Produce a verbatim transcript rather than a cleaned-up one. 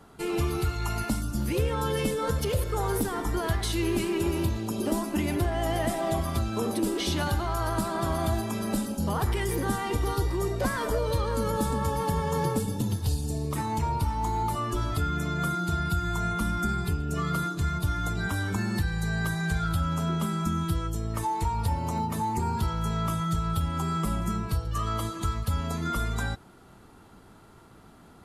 Violino tiho zaplači, dobri me podušava, pake znaj pokutagu.